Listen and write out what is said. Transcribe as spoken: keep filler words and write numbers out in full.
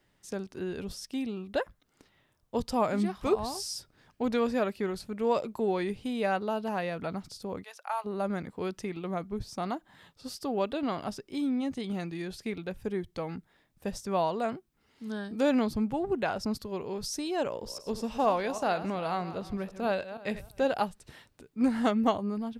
stället i Roskilde och ta en Jaha. buss. Och det var så jävla kul också, för då går ju hela det här jävla nattåget, alla människor till de här bussarna. Så står det någon, alltså ingenting händer ju i Roskilde förutom festivalen. Nej. Då är det någon som bor där som står och ser oss. Och så hör jag så här några andra som berättar här efter att den här mannen hade